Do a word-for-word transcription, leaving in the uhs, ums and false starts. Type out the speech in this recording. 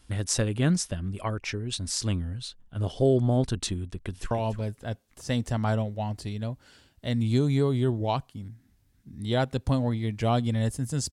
and had set against them the archers and slingers and the whole multitude that could throw. But at the same time, I don't want to, you know. And you, you, you're walking. You're at the point where you're jogging, and it's, it's